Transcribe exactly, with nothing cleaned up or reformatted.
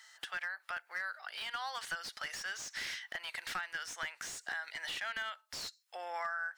Twitter, but we're in all of those places, and you can find those links um, in the show notes or